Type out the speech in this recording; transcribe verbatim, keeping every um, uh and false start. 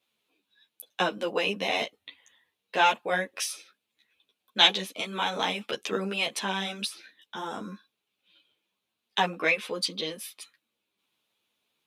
of the way that God works, not just in my life, but through me at times. Um, I'm grateful to just